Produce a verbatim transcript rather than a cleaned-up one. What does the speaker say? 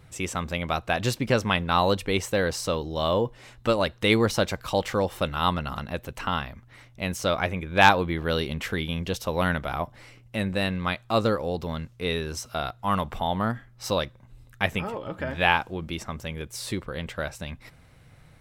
see something about that, just because my knowledge base there is so low, but like they were such a cultural phenomenon at the time. And so I think that would be really intriguing just to learn about. And then my other old one is uh, Arnold Palmer. So like I think oh, okay. that would be something that's super interesting.